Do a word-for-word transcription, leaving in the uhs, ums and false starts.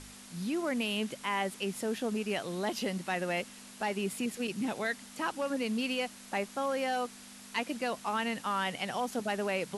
You were named as a social media legend, by the way, by the C-Suite Network, Top Woman in Media by Folio. I could go on and on. And also, by the way,